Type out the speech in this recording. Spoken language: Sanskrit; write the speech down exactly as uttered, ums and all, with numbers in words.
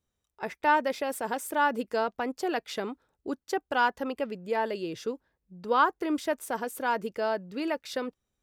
अष्टादशसहस्राधिक पञ्चलक्षं उच्चप्राथमिकविद्यालयेषु, द्वात्रिंशत्सहस्राधिक द्विलक्षं